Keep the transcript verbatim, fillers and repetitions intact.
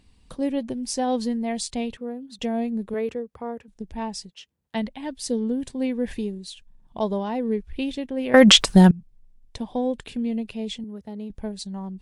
secluded themselves in their staterooms during the greater part of the passage, and absolutely refused, although I repeatedly urged them, to hold communication with any person on